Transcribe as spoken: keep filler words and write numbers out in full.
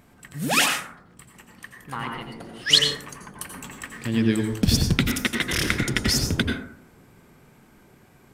Can you do?